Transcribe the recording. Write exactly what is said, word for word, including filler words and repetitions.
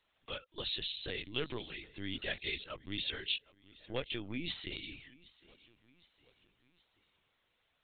but let's just say liberally, three decades of research, what do we see